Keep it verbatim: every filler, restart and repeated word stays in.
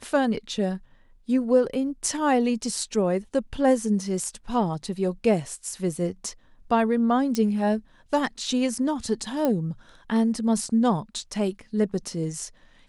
furniture, you will entirely destroy the pleasantest part of your guest's visit by reminding her that she is not at home and must not take liberties.